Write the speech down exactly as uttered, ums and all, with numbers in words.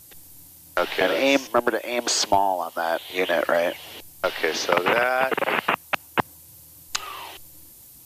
Okay. And aim, remember to aim small on that unit, right? Okay, so that...